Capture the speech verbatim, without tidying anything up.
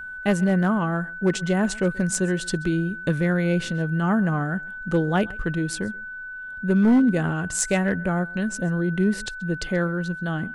as Nanar, which Jastrow considers to be a variation of Narnar, the light producer. The moon god scattered darkness and reduced the terrors of night.